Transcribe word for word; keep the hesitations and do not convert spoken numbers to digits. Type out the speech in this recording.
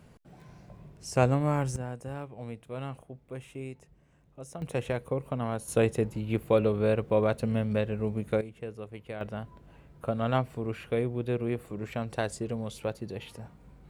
سلام و عرض ادب، امیدوارم خوب باشید. خواستم تشکر کنم از سایت دیجی فالوور بابت ممبر روبیکایی که اضافه کردن. کانالم فروشگاهی بوده، روی فروشم تاثیر مثبتی داشته.